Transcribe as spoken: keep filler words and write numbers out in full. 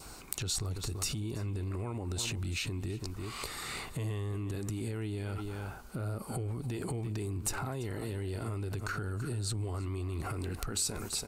just like the T and the normal distribution did, and the area uh, over the over the entire area under the curve is one, meaning one hundred percent.